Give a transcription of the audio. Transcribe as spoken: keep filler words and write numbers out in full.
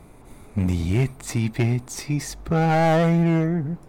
The itsy bitsy spider